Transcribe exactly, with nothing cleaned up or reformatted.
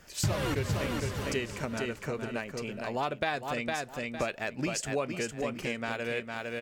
Some good things did come out of COVID nineteen. A lot of bad things, but at least one good thing came out of it.